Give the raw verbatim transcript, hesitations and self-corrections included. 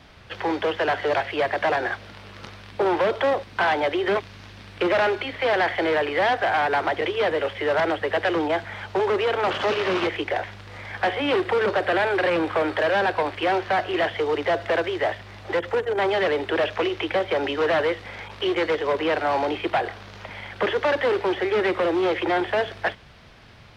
puntos de la geografía catalana. Un voto, ha añadido, que garantice a la generalidad, a la mayoría de los ciudadanos de Cataluña, un gobierno sólido y eficaz. Así, el pueblo catalán reencontrará la confianza y la seguridad perdidas, después de un año de aventuras políticas y ambigüedades y de desgobierno municipal. Por su parte, el conseller d'Economia i Finances